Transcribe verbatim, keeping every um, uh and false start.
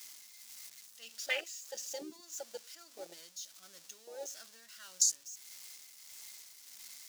They place the symbols of the pilgrimage on the doors of their houses.